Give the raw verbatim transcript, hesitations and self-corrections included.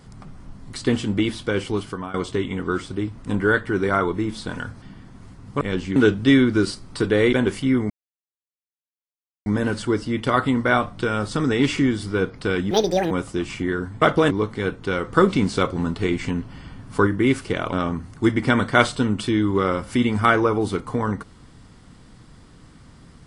Extension Beef Specialist from Iowa State University and Director of the Iowa Beef Center. As you to do this today, spend a few minutes with you talking about uh, some of the issues that uh, you may be dealing with this year. I plan to look at uh, protein supplementation for your beef cattle. Um, we've become accustomed to uh, feeding high levels of corn